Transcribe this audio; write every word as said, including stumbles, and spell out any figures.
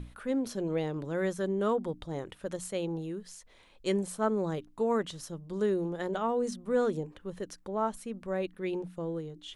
Crimson rambler is a noble plant for the same use, in sunlight gorgeous of bloom and always brilliant with its glossy bright green foliage.